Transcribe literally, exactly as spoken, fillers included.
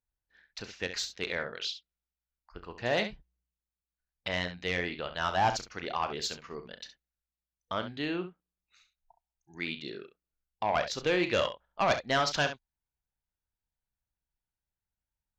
to fix the errors. Click OK, and there you go. Now that's a pretty obvious improvement. Undo, redo. All right, so there you go. All right, now it's time